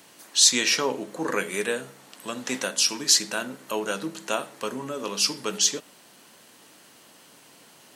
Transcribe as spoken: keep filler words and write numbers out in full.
Si això ocorreguera, l'entitat sol·licitant haurà d'optar per una de les subvencions.